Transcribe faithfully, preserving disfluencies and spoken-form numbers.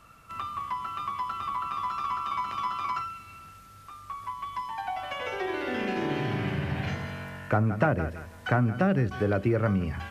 Cantares, cantares de la tierra mía.